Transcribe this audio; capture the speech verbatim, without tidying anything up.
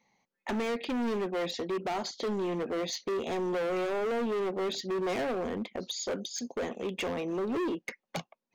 American University, Boston University, and Loyola University Maryland have subsequently joined the league.